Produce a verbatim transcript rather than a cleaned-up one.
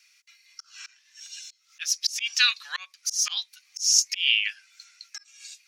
Esposito grew up Sault Ste.